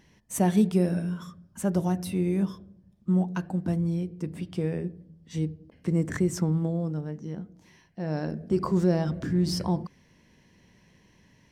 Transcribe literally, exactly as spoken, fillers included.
Sa rigueur, sa droiture m'ont accompagnée depuis que j'ai pénétré son monde, on va dire, euh, découvert plus en